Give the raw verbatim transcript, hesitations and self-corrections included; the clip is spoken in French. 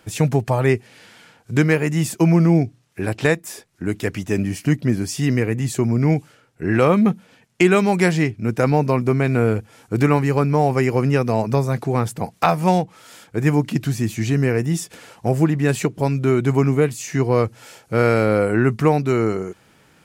Pour parler de Meredith Omounou, l'athlète, le capitaine du S L U C, mais aussi Meredith Omounou, l'homme, et l'homme engagé, notamment dans le domaine de l'environnement. On va y revenir dans, dans un court instant. Avant d'évoquer tous ces sujets, Meredith, on voulait bien sûr prendre de, de vos nouvelles sur euh, le plan de...